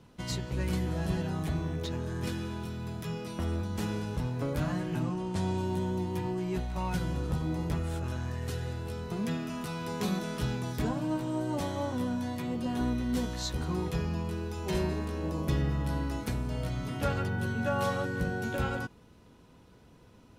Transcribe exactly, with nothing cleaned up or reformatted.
To play right on time. I know your part will go fine. Fly down to Mexico.